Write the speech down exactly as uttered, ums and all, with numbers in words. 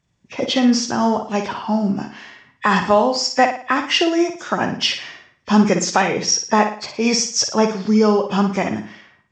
Kitchens smell like home. Apples that actually crunch. Pumpkin spice that tastes like real pumpkin.